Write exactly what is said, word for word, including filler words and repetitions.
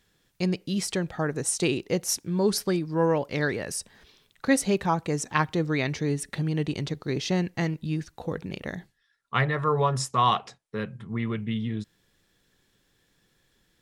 in the eastern part of the state. It's mostly rural areas. Chris Haycock is Active Reentry's Community Integration and Youth Coordinator. I never once thought that we would be used